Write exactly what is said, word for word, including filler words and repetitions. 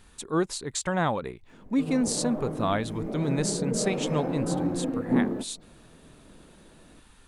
Earth's externality. We can sympathize with them in this sensational instance, perhaps.